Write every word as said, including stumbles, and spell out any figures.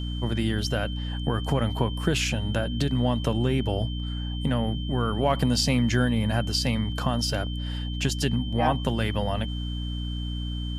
over the years that were quote-unquote Christian that didn't want the label, you know, were walking the same journey and had the same concept, just didn't yeah. want the label on it.